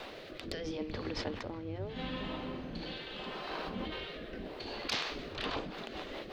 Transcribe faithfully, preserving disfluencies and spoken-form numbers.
Deuxième double salto arrière.